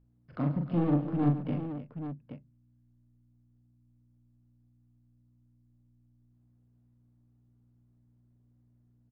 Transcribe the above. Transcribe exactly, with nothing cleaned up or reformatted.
スカスキの国って国って